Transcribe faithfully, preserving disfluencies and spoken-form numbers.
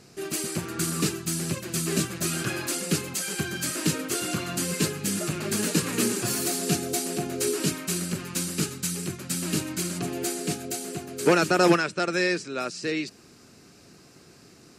Buenas tardes, buenas tardes, las seis.